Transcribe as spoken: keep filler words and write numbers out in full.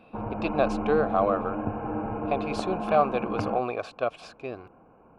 It did not stir, however, and he soon found that it was only a stuffed skin.